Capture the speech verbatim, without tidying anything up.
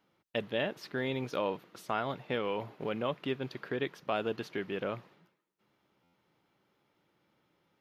Advance screenings of "Silent Hill" were not given to critics by the distributor.